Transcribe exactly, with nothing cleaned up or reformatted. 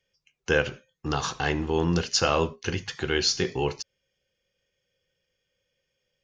Der nach Einwohnerzahl drittgrößte Ort